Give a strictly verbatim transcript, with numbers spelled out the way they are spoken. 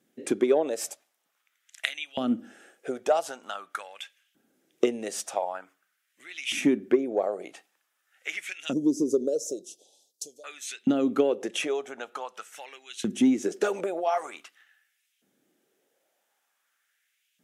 To be honest, anyone who doesn't know God in this time really should be worried. Even though this is a message to those that know God, the children of God, the followers of Jesus. Don't be worried.